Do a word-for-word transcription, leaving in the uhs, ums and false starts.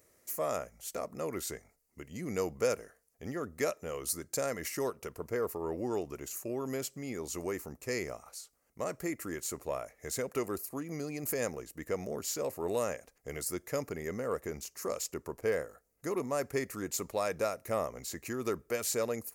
Fine, stop noticing, but you know better. And your gut knows that time is short to prepare for a world that is four missed meals away from chaos. My Patriot Supply has helped over three million families become more self-reliant and is the company Americans trust to prepare. Go to my patriot supply dot com and secure their best-selling